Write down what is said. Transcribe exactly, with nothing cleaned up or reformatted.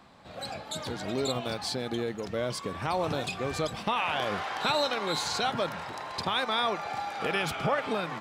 There's a lid on that San Diego basket. Hallinan goes up high. Hallinan with seven. Timeout. It is Portland.